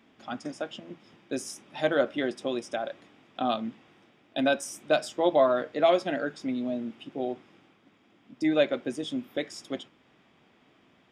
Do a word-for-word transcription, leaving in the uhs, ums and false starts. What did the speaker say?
content section, this header up here is totally static. Um, and that's that scroll bar. It always kind of irks me when people do like a position fixed, which